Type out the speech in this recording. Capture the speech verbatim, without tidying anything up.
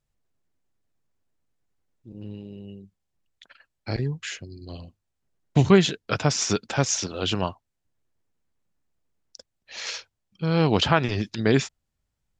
嗯，还有什么？不会是呃，他死他死了是吗？呃，我差点没死，